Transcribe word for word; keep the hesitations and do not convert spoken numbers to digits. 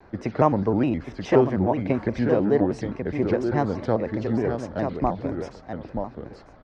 It's a common belief that children won't get computer literacy if you just have them tell the computers and smartphones and smartphones.